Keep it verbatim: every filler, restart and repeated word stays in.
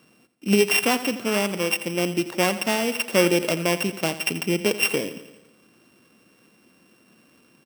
The extracted parameters can then be quantized, coded, and multiplexed into a bit stream.